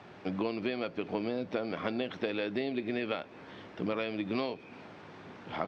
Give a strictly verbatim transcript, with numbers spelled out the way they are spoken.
גונבים, הפרחומים, אתה מחנך את הילדים לגניבה. אתה אומר להם לגנוב.